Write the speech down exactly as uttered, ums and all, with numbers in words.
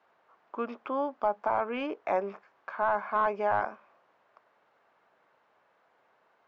Guntur Batari and Cahaya.